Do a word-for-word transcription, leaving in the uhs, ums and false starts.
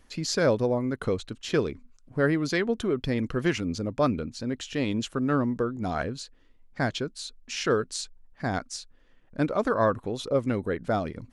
he sailed along the coast of Chile, where he was able to obtain provisions in abundance in exchange for Nuremberg knives, hatchets, shirts, hats, and other articles of no great value.